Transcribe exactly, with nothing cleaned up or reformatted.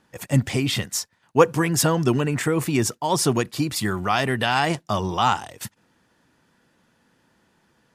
and patience. What brings home the winning trophy is also what keeps your ride or die alive.